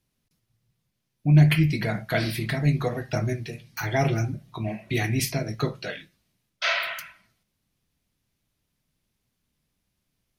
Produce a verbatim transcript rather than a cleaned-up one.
Una crítica calificaba incorrectamente a Garland como "pianista de cóctel".